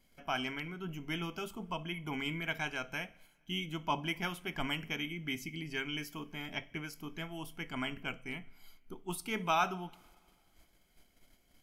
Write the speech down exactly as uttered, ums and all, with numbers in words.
Parliament में, तो जो बिल होता है उसको पब्लिक डोमेन में रखा जाता है कि जो पब्लिक है उस पर कमेंट करेगी। बेसिकली जर्नलिस्ट होते हैं, एक्टिविस्ट होते हैं, वो उस पर कमेंट करते हैं। तो उसके बाद वो